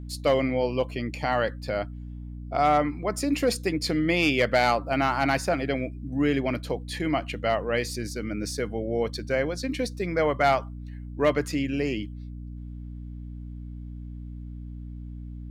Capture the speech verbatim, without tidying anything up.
Stonewall-looking character. Um, what's interesting to me about, and I, and I certainly don't really want to talk too much about racism and the Civil War today. What's interesting, though, about Robert E. Lee